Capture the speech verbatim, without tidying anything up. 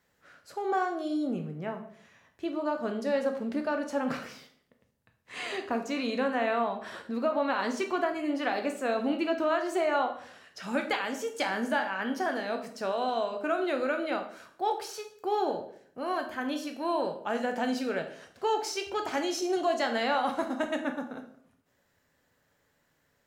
소망이 님은요. 피부가 건조해서 분필가루처럼 각질이 일어나요. 누가 보면 안 씻고 다니는 줄 알겠어요. 봉디가 도와주세요. 절대 안 씻지 않, 않잖아요. 그쵸? 그럼요, 그럼요. 꼭 씻고, 어, 다니시고, 아니, 나 다니시고 그래. 꼭 씻고 다니시는 거잖아요.